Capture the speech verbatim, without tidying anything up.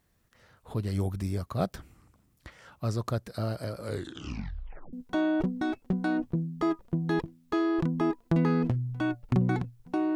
hogy a jogdíjakat, azokat... A, a, a,